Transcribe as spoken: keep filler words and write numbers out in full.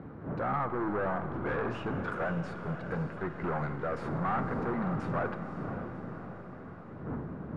darüber, welche Trends und Entwicklungen das Marketing im zweiten